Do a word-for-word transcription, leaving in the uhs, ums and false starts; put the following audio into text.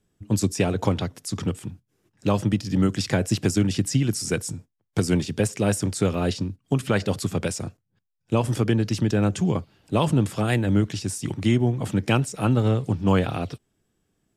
und soziale Kontakte zu knüpfen. Laufen bietet die Möglichkeit, sich persönliche Ziele zu setzen, persönliche Bestleistung zu erreichen und vielleicht auch zu verbessern. Laufen verbindet dich mit der Natur. Laufen im Freien ermöglicht es, die Umgebung auf eine ganz andere und neue Art